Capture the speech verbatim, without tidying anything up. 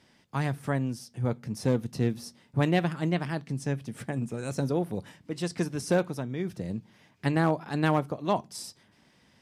I have friends who are conservatives, who I never I never had conservative friends. That sounds awful. But just because of the circles I moved in, and now and now I've got lots.